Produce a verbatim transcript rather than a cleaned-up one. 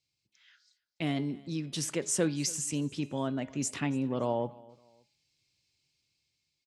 And you just get so used to seeing people in like these tiny little